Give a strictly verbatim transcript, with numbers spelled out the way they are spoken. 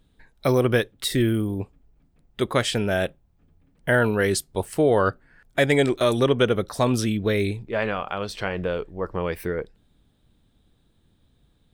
a little bit to the question that Aaron raised before, I think a little bit of a clumsy way. Yeah, I know. I was trying to work my way through it.